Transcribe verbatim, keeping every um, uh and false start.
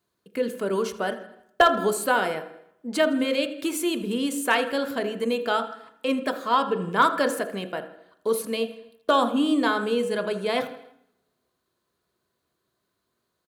cycle فروش پر تب غصہ آیا جب میرے کسی بھی سائیکل خریدنے کا انتخاب نہ کر سکنے پر اس نے توہین آمیز رویہ